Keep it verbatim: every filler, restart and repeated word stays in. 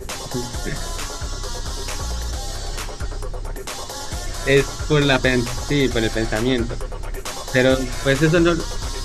Es por la pen sí, por el pensamiento. Pero, pues, eso no